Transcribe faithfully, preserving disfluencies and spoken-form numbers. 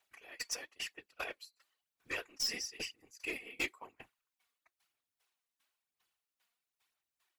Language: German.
gleichzeitig betreibst, werden sie sich ins Gehege kommen.